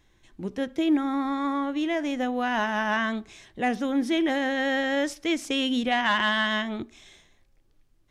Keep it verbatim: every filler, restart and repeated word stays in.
Butoteno, vila de dauan, las donzelas te seguirán.